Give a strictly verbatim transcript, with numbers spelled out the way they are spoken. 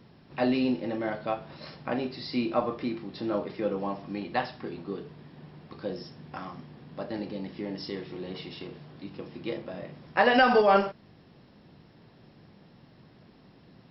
Aline in America, I need to see other people to know if you're the one for me. That's pretty good, because um, but then again, if you're in a serious relationship, you can forget about it. And the number one.